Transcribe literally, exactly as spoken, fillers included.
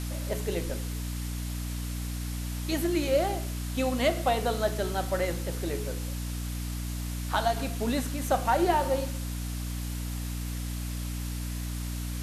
Escalator, इसलिए कि उन्हें पैदल न चलना पड़े एस्केलेटर से। हालांकि पुलिस की सफाई आ गई,